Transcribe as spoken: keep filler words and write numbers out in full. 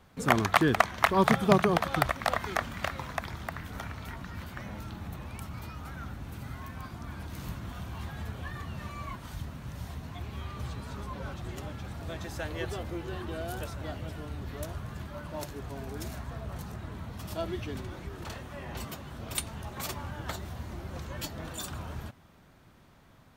Tamam, get. At tut, at tut, at tut. Bence sen niye buradan gel. Rəhmət olunmuza. Fabrikonu. Təbrik edirəm.